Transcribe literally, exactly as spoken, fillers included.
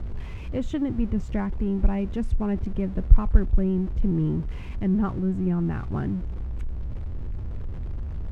It shouldn't be distracting, but I just wanted to give the proper blame to me and not Lizzie on that one.